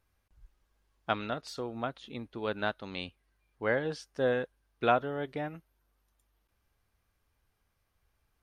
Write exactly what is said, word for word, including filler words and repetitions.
I'm not so much into anatomy. Where is the bladder again?